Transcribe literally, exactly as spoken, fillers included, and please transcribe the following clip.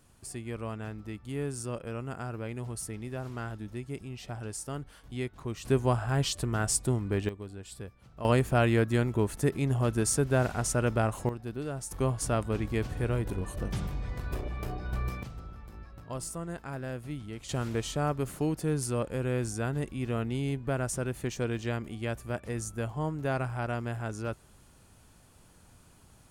رانندگی زائران اربعین حسینی در محدوده این شهرستان یک کشته و هشت مصدوم به جا گذاشته. آقای فریادیان گفته این حادثه در اثر برخورد دو دستگاه سواری پراید رخ داد. آستان علوی یک شنبه شب فوت زائر زن ایرانی بر اثر فشار جمعیت و ازدحام در حرم حضرت